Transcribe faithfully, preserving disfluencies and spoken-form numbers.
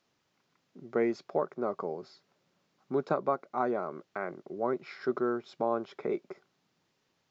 Braised Pork Knuckles, Murtabak Ayam and White Sugar Sponge Cake